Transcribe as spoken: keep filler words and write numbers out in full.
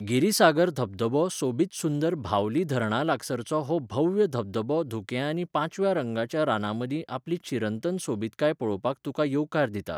गिरिसागर धबधबो सोबीत सुंदर भावली धरणालागसारचो हो भव्य धबधबो धुकें आनी पांचव्या रंगाच्या रानांमदीं आपली चिरंतन सोबीतकाय पळोवपाक तुका येवकार दिता.